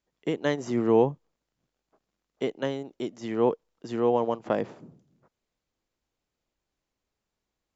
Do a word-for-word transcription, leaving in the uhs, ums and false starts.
eight nine zero eight nine eight zero zero one one five